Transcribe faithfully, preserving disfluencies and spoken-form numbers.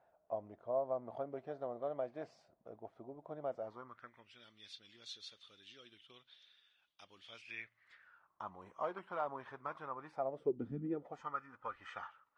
آمریکا و می‌خوایم با یکی از نمایندگان مجلس گفتگو بکنیم از اعضای مطمئن کمیسیون امنیت ملی و سیاست خارجی، آقای دکتر ابوالفضل عمویی. آقای دکتر عمویی، خدمت جناب عالی سلام و صبح بخیر میگم، خوش آمدید پاک شهر.